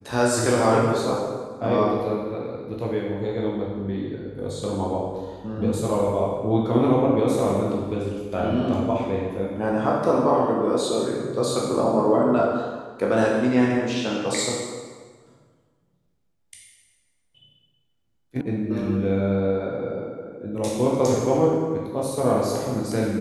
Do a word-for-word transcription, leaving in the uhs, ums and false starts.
تهز كده مع رجله صح؟ ايوه ده ط- اه. ده, ده طبيعي، هو كده كده هما الاتنين بي... بيأثروا مع بعض، مم. بيأثروا على بعض، وكمان القمر بيأثر على بنت البذر بتاع ال- بتاع مم. البحر، يعني فاهم. يعني حتى البحر بيأثر بيتأثر بالقمر، واحنا كبني آدمين يعني مش هنتأثر. ان ال... مم. ان الأضواء بتاعت القمر بتأثر على الصحة النفسية